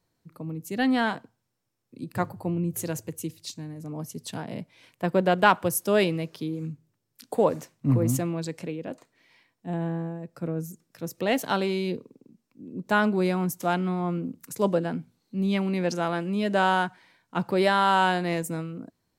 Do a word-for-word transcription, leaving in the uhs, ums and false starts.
komuniciranja i kako komunicira specifične, ne znam, osjećaje. Tako da da, postoji neki kod mm-hmm. koji se može kreirati uh, kroz, kroz ples, ali u tangu je on stvarno slobodan. Nije univerzalan. Nije da ako ja, ne znam,